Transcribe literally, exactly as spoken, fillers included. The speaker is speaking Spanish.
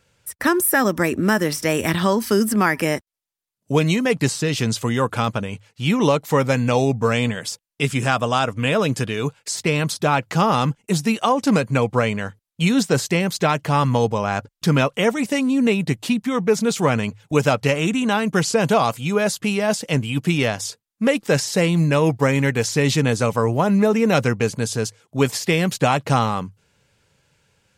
Come celebrate Mother's Day at Whole Foods Market. When you make decisions for your company, you look for the no-brainers. If you have a lot of mailing to do, Stamps dot com is the ultimate no-brainer. Use the Stamps dot com mobile app to mail everything you need to keep your business running with up to eighty-nine percent off U S P S and U P S. Make the same no-brainer decision as over one million other businesses with Stamps dot com.